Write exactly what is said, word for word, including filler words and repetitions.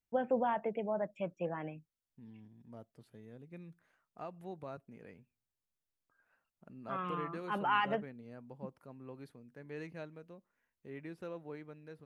सुबह सुबह आते थे बहुत अच्छे अच्छे गाने। हम्म बात तो सही है, लेकिन अब वो बात नहीं रही। अन- अब तो रेडियो हाँ, कोई अब सुनता आदत। भी नहीं है, बहुत कम लोग ही सुनते हैं मेरे ख्याल में तो। रेडियो सब अब वही बंदे